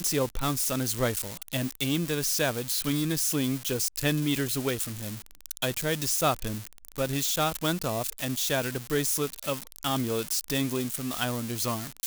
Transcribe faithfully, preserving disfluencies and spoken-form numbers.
Seal pounced on his rifle and aimed at a savage swinging a sling just ten meters away from him. I tried to stop him, but his shot went off and shattered a bracelet of amulets dangling from the islander's arm.